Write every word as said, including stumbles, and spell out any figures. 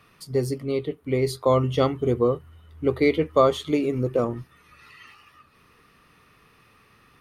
designated place called Jump River, located partially in the town.